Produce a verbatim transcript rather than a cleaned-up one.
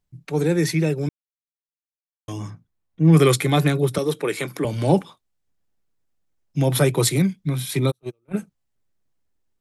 Podría decir algún uno de los que más me han gustado es, por ejemplo, Mob, Mob Psycho cien, no sé si lo has oído hablar.